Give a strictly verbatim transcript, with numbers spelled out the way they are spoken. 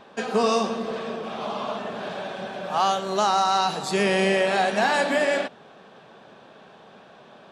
الله زينب